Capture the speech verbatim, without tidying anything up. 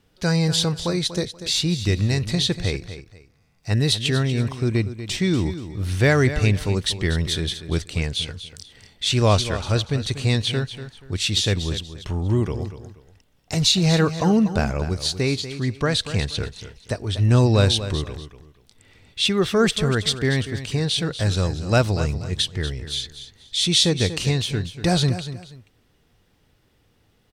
Diane someplace that she didn't anticipate. And this journey included two very painful experiences with cancer. She lost her husband to cancer, which she said was brutal, and she had her own battle with stage three breast cancer that was no less brutal. She refers to her experience with cancer as a leveling experience. She said that cancer doesn't